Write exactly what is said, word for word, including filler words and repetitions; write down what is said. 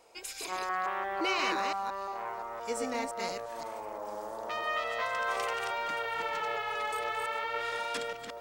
Now, isn't that better?